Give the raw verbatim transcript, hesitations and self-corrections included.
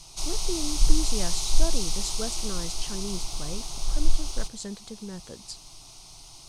Let the enthusiast study this westernized Chinese play for primitive representative methods.